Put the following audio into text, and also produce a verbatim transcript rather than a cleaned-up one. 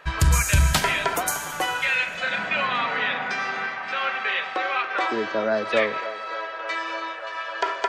It's alright, so